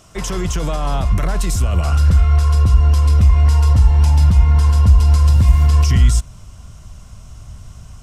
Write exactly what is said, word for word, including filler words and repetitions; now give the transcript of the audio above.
Čovičová, Bratislava. Čís